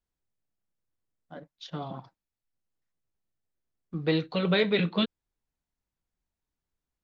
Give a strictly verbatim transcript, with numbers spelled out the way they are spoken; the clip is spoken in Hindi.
अच्छा। बिल्कुल भाई बिल्कुल।